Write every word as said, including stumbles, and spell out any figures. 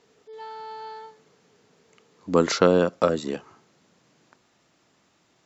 большая азия